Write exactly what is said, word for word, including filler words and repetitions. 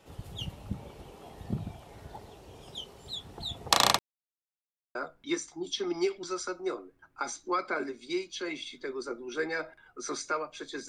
jest niczym nieuzasadniony, a spłata lwiej części tego zadłużenia została przecież